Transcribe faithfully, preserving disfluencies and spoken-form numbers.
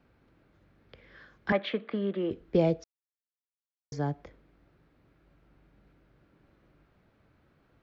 а четыре пять назад